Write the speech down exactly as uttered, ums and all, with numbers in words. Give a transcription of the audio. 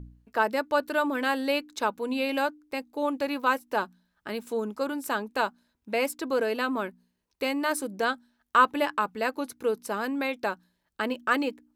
एकादें पत्र म्हणा लेख छापून येयलो तें कोण तरी वाचता आनी फोन करून सांगता बेस्ट बरयलां म्हण तेन्ना सुद्दां आपल्या आपल्याकूच प्रोत्साहन मेळटा आनी आनीक